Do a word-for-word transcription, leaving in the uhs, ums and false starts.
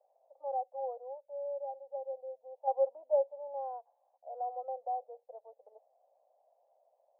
moratoriu pe realizarea legii. S-a vorbit de asemenea la un moment dat despre posibilitatea